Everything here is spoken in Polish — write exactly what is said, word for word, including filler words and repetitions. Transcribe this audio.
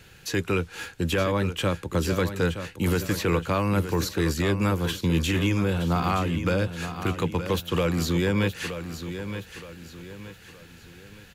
Cykl działań, trzeba pokazywać te inwestycje lokalne. Polska jest jedna, właśnie nie dzielimy na A i B, tylko po prostu realizujemy.